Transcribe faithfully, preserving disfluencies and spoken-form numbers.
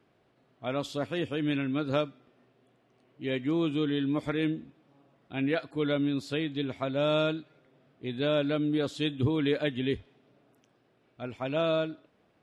على الصحيح من المذهب يجوز للمحرم أن يأكل من صيد الحلال إذا لم يصده لأجله. الحلال